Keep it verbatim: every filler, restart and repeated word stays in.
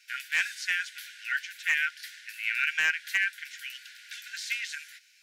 Now that it says with the larger tabs and the automatic tab control over the season,